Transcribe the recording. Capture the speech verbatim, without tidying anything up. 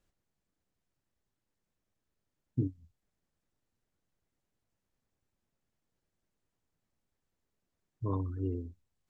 음, 어, 예.